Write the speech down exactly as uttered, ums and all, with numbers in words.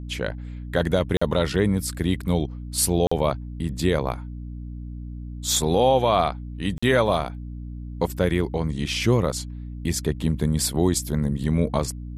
Ильича, когда Преображенец крикнул «Слово и дело». «Слово и дело!» — повторил он еще раз и с каким-то несвойственным ему озлоблением